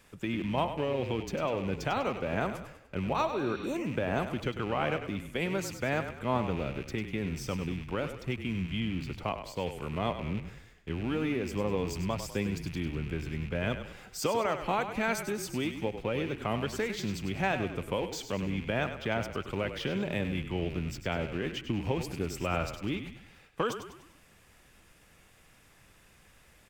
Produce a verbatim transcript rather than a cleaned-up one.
the Mont Royal Hotel in the town of Banff. And while we were in Banff, we took a ride up the famous Banff Gondola to take in some of the breathtaking views atop Sulphur Mountain. It really is one of those must things to do when visiting Banff. So in our podcast this week, we'll play the conversations we had with the folks from the Banff Jasper Collection and the Golden Sky Bridge who hosted us last week. First,